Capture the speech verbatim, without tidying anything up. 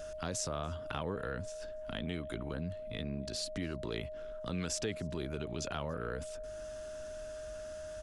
I saw our Earth. I knew, Goodwin, indisputably, unmistakably that it was our Earth.